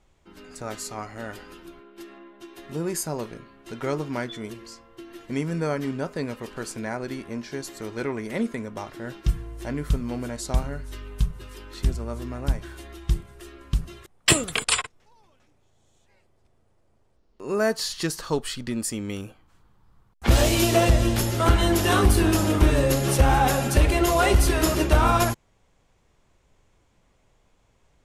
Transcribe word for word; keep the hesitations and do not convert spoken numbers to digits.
until I saw her. Lily Sullivan, the girl of my dreams. And even though I knew nothing of her personality, interests, or literally anything about her, I knew from the moment I saw her, she was the love of my life. Let's just hope she didn't see me. Lady, running down to the riptide, taken away to the dark.